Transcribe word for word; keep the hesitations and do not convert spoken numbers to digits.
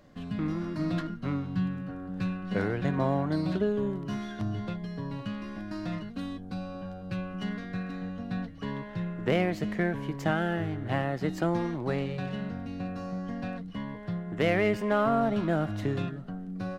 Mm-hmm. Early morning blues. There's a curfew, time has its own way. There is not enough to